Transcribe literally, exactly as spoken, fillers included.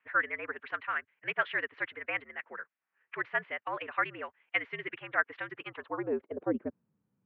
heard in their neighborhood for some time, and they felt sure that the search had been abandoned in that quarter. Towards sunset, all ate a hearty meal, and as soon as it became dark, the stones at the entrance were removed, and the party crept